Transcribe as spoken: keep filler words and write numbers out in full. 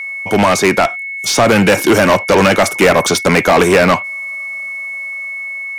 luopumaan siitä sudden death yhden ottelun ekasta kierroksesta, mikä oli hieno,